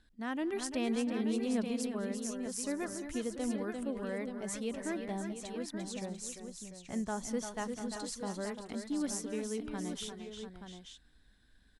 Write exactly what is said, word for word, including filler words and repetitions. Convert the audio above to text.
Not understanding the meaning of these words, the servant repeated them word for word as he had heard them to his mistress, and thus his theft was discovered, and he was severely punished.